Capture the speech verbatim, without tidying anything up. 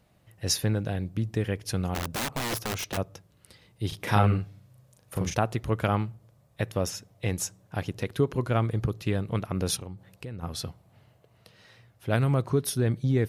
Es findet ein bidirektionaler Datenaustausch statt. Ich kann vom Statikprogramm etwas ins Architekturprogramm importieren und andersrum genauso. Vielleicht nochmal kurz zu dem I